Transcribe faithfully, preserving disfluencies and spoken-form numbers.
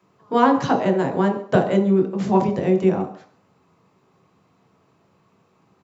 one cup and like one third and you vomited everything out